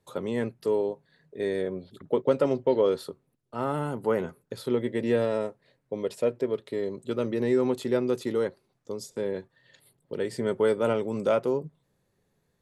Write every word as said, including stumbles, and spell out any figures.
alojamiento. Eh, cu- cuéntame un poco de eso. Ah, bueno, eso es lo que quería conversarte porque yo también he ido mochileando a Chiloé. Entonces, por ahí si me puedes dar algún dato.